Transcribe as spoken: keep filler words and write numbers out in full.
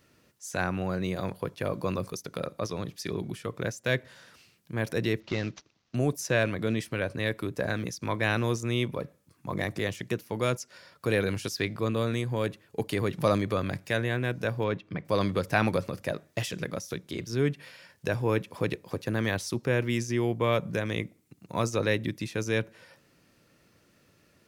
számolni, hogyha gondolkoztak azon, hogy pszichológusok lesztek, mert egyébként módszer, meg önismeret nélkül te elmész magánozni, vagy magánklienseket fogadsz, akkor érdemes azt végig gondolni, hogy oké, okay, hogy valamiből meg kell élned, de hogy meg valamiből támogatnod kell esetleg azt, hogy képződj, de hogy, hogy hogyha nem jársz szupervízióba, de még azzal együtt is azért